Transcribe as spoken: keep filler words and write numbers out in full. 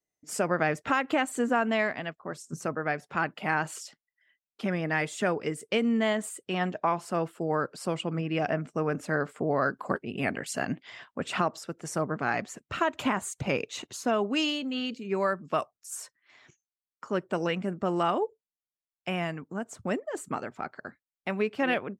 Sober Vibes Podcast is on there. And of course, the Sober Vibes Podcast, Kimmy and I show is in this, and also for social media influencer for Courtney Anderson, which helps with the Sober Vibes podcast page. So we need your votes. Click the link below and let's win this motherfucker. And we can